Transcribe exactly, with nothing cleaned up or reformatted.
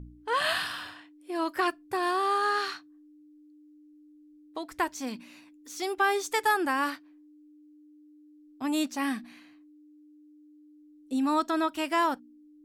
よかった。僕たち心配してたんだ。お兄ちゃん、妹の怪我を